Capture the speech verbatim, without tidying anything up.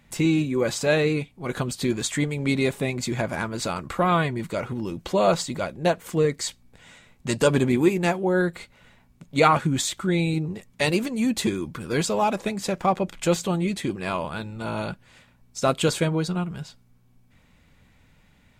T, U S A. When it comes to the streaming media things, you have Amazon Prime, you've got Hulu Plus, you got Netflix, the W W E Network, Yahoo Screen, and even YouTube. There's a lot of things that pop up just on YouTube now, and uh, it's not just Fanboys Anonymous.